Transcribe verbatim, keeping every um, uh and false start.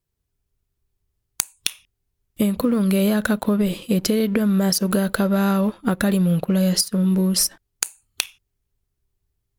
Enkulungo eya kakobe eteereddwa mu maaso g'akabaawo akali mu nkula ya sumbuusa.